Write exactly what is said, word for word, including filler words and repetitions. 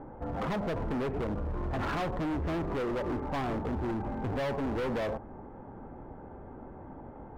complex conditions, and how can we translate what we find into developing robots